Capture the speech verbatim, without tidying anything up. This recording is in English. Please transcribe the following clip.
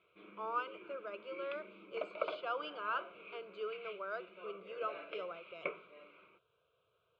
on the regular is showing up and doing the work when you don't feel like it.